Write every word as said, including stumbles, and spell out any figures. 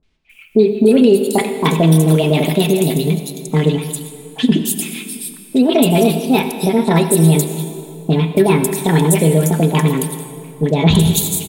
มีมีวิธีจัดการคนโรงเรียนเดียวประเทศที่เป็นแบบนี้นะเอาจริงไหมจริงไม่เคยเห็นเลยเนี่ยแล้วก็สไลด์จริงเรียนเห็นไหมทุกอย่างสมัยนั้นก็คือรู้ว่าเป็นการพนันมันจะได้